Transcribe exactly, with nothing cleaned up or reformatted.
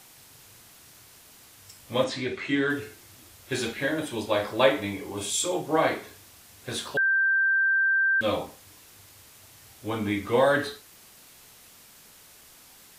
Once he appeared, his appearance was like lightning. It was so bright. His clothes no. When the guards